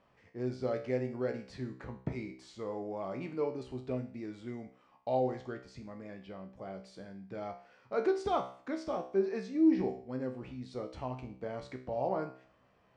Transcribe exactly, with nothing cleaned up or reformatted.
is uh, getting ready to compete. So uh, even though this was done via Zoom, always great to see my man John Platz. And uh, uh, good stuff, good stuff, as, as usual, whenever he's uh, talking basketball. And